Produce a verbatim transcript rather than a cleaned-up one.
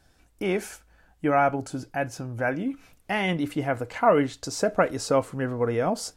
if you're able to add some value, and if you have the courage to separate yourself from everybody else